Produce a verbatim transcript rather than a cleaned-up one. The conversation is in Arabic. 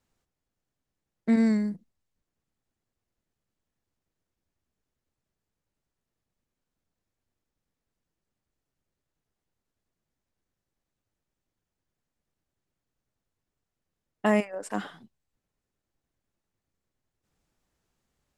امم. ايوه صح.